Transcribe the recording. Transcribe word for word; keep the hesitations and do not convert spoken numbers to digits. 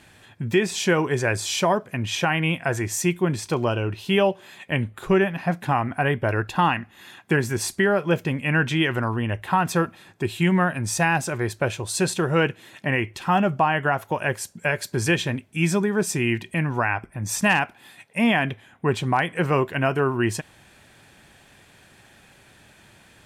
This show is as sharp and shiny as a sequined stilettoed heel and couldn't have come at a better time. There's the spirit-lifting energy of an arena concert, the humor and sass of a special sisterhood, and a ton of biographical ex- exposition easily received in Rap and Snap, and which might evoke another recent